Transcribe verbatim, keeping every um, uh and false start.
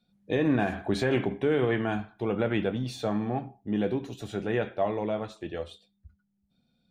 Enne, kui selgub töövõime, tuleb läbida viis sammu, mille tutvustused leiate allolevast videost.